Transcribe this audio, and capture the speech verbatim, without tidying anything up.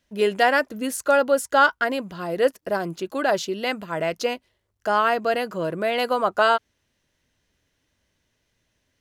गिल्दारांत विसकळ बसका आनी भायरच रांदचीकूड आशिल्लें भाड्याचें काय बरें घर मेळ्ळें गो म्हाका.